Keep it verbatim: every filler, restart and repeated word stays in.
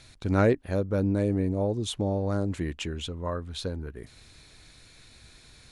Tonight have been naming all the small land features of our vicinity.